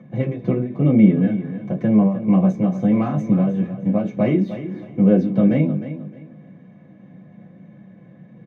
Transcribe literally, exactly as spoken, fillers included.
reabertura da economia, né? Está tendo uma, uma vacinação em massa em vários, em vários países, no Brasil também.